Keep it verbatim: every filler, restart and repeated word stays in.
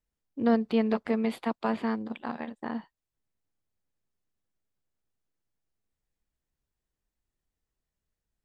No entiendo qué me está pasando, la verdad.